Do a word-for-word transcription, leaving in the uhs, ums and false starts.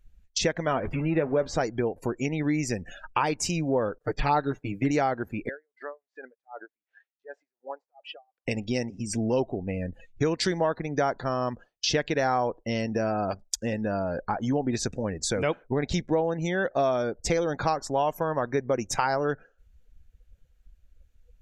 Check them out. If you need a website built for any reason, I T work, photography, videography, aerial drone cinematography, Jesse's one-stop shop. And again, he's local, man. Hilltree Marketing dot com. Check it out, and uh, and uh, you won't be disappointed. So nope. We're going to keep rolling here. Uh, Taylor and Cox Law Firm, our good buddy Tyler.